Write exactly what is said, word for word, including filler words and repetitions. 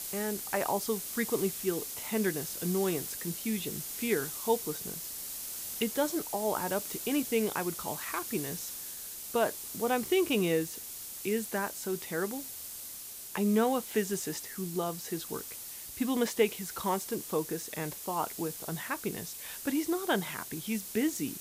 And I also frequently feel tenderness, annoyance, confusion, fear, hopelessness. It doesn't all add up to anything I would call happiness, but what I'm thinking is, is that so terrible? I know a physicist who loves his work. People mistake his constant focus and thought with unhappiness, but he's not unhappy, he's busy.